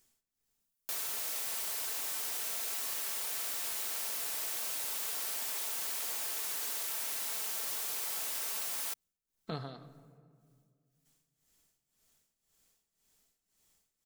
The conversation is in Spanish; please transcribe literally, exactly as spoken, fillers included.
Ajá.